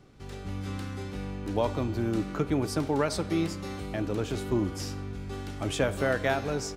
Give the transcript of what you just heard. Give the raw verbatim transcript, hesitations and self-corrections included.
Welcome to Cooking with Simple Recipes and Delicious Foods. I'm Chef Eric Atlas.